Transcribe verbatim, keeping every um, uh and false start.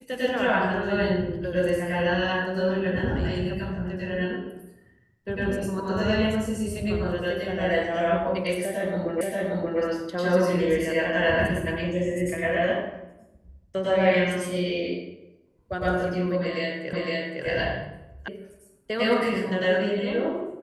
está trabajando en lo de escalada todo el verano, ahí en el campamento de verano. Pero pues como todavía no sé si se me contrate para el trabajo extra como, como los chavos de universidad para darles también clases de escalada, todavía no sé cuánto tiempo me deben quedar. Tengo que juntar dinero